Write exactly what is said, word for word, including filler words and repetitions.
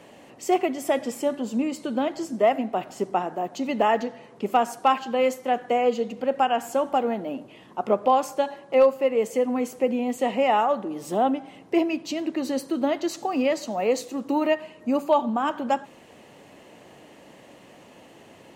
Cerca de setecentos mil estudantes devem participar da atividade, que faz parte da estratégia de preparação para o Enem. A proposta é oferecer uma experiência real do exame, permitindo que os estudantes conheçam a estrutura e o formato da